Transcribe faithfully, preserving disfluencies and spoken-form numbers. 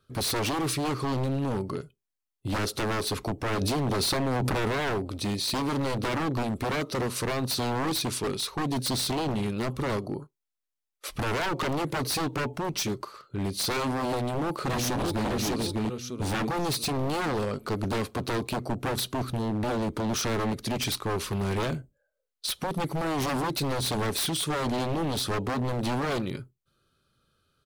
Пассажиров ехало немного. Я оставался в купе один до самого прорыва, где северная дорога императора Франца Иосифа сходится с линией на Прагу. В прорыв ко мне подсел попутчик, лица его я не мог хорошо разглядеть. В вагоне стемнело, когда в потолке купе вспыхнул белый полушар электрического фонаря. Спутник мой уже вытянулся во всю свою длину на свободном диване.